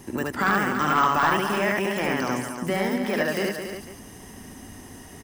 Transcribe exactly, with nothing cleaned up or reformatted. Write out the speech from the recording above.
with Prime on all body care and candles. Then get a fifty